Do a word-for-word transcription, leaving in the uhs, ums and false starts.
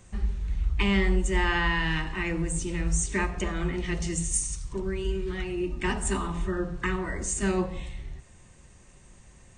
And uh, I was, you know, strapped down and had to scream my guts off for hours. So